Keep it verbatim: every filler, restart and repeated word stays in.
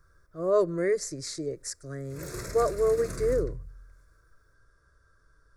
"Oh, mercy," she exclaimed. "What will we do?"